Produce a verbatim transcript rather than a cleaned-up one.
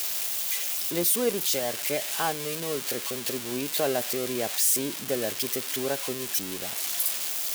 Le sue ricerche hanno inoltre contribuito alla teoria psi dell'architettura cognitiva.